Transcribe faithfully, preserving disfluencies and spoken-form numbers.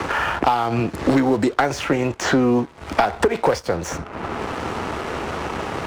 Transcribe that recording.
Um, we will be answering two, uh, three questions.